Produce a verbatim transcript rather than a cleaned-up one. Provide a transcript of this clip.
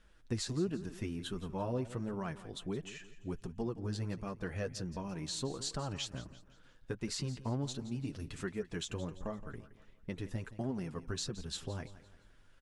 They saluted the thieves with a volley from their rifles, which, with the bullet whizzing about their heads and bodies, so astonished them that they seemed almost immediately to forget their stolen property and to think only of a precipitous flight.